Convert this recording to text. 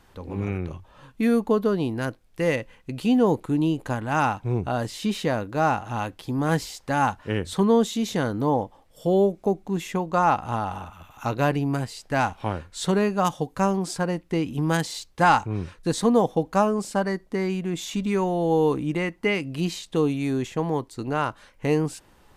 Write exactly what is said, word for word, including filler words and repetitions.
徳丸と、うん、いうことになって魏の国から、うん、使者が来ました、ええ、その使者の報告書が上がりました、はい、それが保管されていました、うん、でその保管されている資料を入れて魏志という書物が編